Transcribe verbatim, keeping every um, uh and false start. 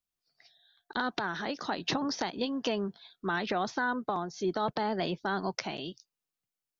亞爸喺葵涌石英徑買左三磅士多啤梨返屋企